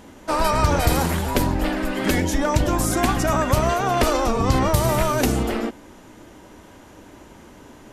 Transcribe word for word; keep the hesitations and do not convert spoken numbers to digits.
Grite alto, solta a voz.